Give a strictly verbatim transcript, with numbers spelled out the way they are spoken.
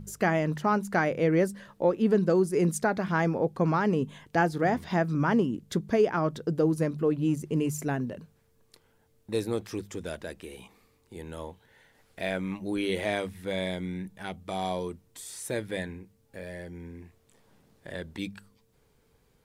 Sky and Transkei areas, or even those in Stutterheim or Komani, does R A F have money to pay out those employees in East London? There's no truth to that again, you know. Um, we have um, about seven um, uh, big